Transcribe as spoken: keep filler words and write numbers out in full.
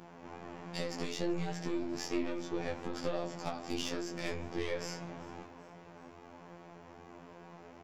Station used to stadiums will have booster of art, fishes and players.